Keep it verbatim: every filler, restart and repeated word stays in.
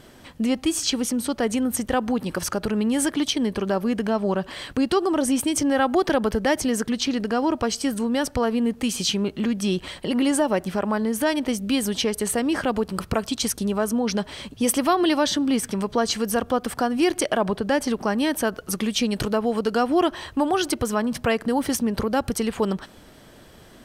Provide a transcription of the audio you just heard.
две тысячи восемьсот одиннадцать работников, с которыми не заключены трудовые договоры. По итогам разъяснительной работы работодатели заключили договоры почти с двумя с половиной тысячами людей. Легализовать неформальную занятость без участия самих работников практически невозможно. Если вам или вашим близким выплачивают зарплату в конверте, работодатель уклоняется от заключения трудового договора, вы можете позвонить в проектный офис Минтруда по телефонам